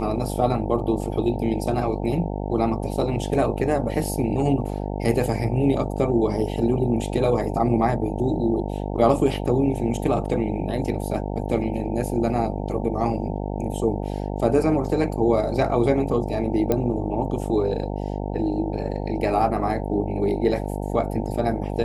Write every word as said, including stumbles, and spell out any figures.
على ناس فعلا برضو في حدود من سنة أو اتنين، ولما بتحصل لي مشكلة أو كده بحس إنهم هيتفهموني أكتر وهيحلوا لي المشكلة وهيتعاملوا معايا بهدوء و... ويعرفوا يحتووني في المشكلة أكتر من عيلتي نفسها، أكتر من الناس اللي أنا متربي معاهم نفسهم. فده زي ما قلت لك، هو زي أو زي ما أنت قلت يعني بيبان من المواقف والجدعنة معاك، وإنه يجي لك في وقت أنت فعلا محتاج